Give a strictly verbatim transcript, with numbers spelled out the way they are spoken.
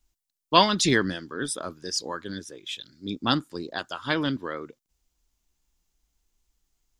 Volunteer members of this organization meet monthly at the Highland Road